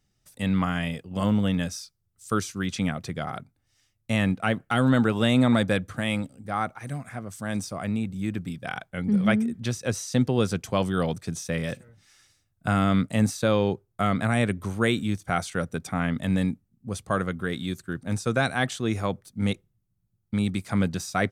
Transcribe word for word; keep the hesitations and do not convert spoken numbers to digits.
in my loneliness first reaching out to God. And I, I remember laying on my bed praying, God, I don't have a friend, so I need you to be that. And mm-hmm. like just as simple as a twelve-year-old could say it. Sure. Um, and so, um, and I had a great youth pastor at the time, and then was part of a great youth group. And so that actually helped make me become a disciple